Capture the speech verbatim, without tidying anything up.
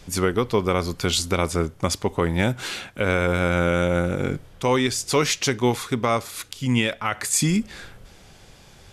złego, to od razu też zdradzę na spokojnie. Eee, to jest coś, czego chyba w kinie akcji